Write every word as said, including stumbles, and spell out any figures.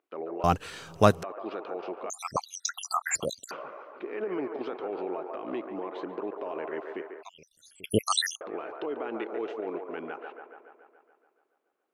keskusteluillaan. Laittaa kuset housuun. Enemmän kuset housuun laittaa Mick Marsin brutaali riffi. Tulee. Toi bändi olisi voinut mennä